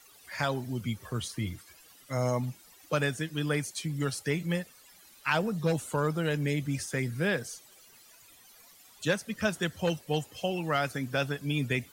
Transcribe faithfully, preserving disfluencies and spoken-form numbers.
how it would be perceived. Um, but as it relates to your statement, I would go further and maybe say this. Just because they're both, both polarizing doesn't mean they